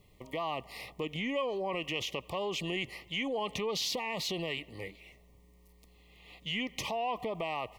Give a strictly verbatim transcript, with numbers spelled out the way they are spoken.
of God. But you don't want to just oppose me. You want to assassinate me. You talk about